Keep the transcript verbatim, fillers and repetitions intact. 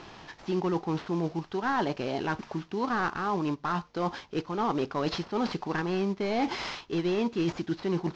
singolo consumo culturale, che la cultura ha un impatto economico e ci sono sicuramente eventi e istituzioni culturali